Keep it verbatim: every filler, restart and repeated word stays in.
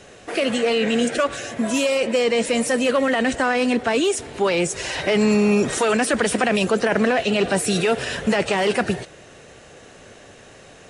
Que el, el ministro Die, de Defensa, Diego Molano, estaba en el país, pues en, fue una sorpresa para mí encontrármelo en el pasillo de acá del Capitolio.